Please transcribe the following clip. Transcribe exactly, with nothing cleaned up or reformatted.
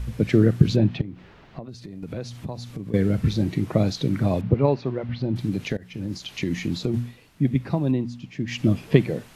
that you're representing, obviously in the best possible way, representing Christ and God, but also representing the church and institution. So you become an institutional figure